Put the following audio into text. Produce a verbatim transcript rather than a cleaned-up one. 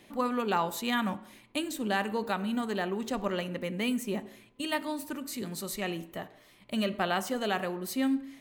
pueblo laosiano en su largo camino de la lucha por la independencia y la construcción socialista. En el Palacio de la Revolución